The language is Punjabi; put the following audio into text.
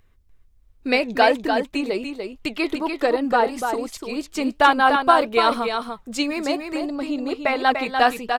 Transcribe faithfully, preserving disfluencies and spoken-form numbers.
ਮੈਂ ਗ਼ਲਤ ਨੀਤੀ ਲਈ ਟਿਕਟ ਬੁੱਕ ਕਰਨ ਬਾਰੇ ਸੋਚ ਕੇ ਚਿੰਤਾ ਨਾਲ ਭਰ ਗਿਆ ਹਾਂ, ਜਿਵੇਂ ਮੈਂ ਤਿੰਨ ਮਹੀਨੇ ਪਹਿਲਾਂ ਕੀਤਾ ਸੀ।